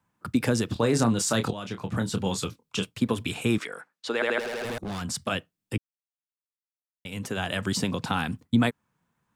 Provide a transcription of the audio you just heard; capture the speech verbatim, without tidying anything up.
because it plays on the psychological principles of just people's behavior. So they're there once, but into that every single time. You might